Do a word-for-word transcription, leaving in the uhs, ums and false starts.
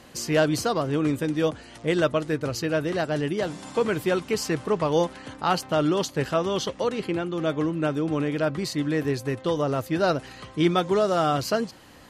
Se avisaba de un incendio en la parte trasera de la galería comercial que se propagó hasta los tejados, originando una columna de humo negra visible desde toda la ciudad. Inmaculada Sánchez